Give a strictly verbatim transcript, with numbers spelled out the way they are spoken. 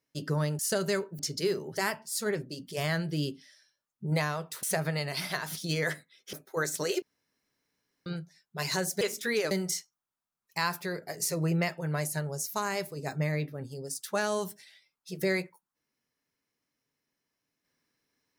be going, so there to do. That sort of began the now seven and a half year poor sleep. Um, my husband's history of, and after, so we met when my son was five, we got married when he was twelve. He very